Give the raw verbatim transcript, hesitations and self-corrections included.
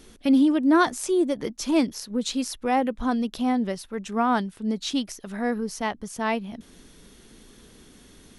and he would not see that the tints which he spread upon the canvas were drawn from the cheeks of her who sat beside him.